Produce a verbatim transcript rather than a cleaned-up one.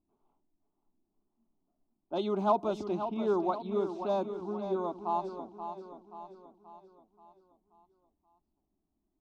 That you would help us to hear what you have said through your apostle.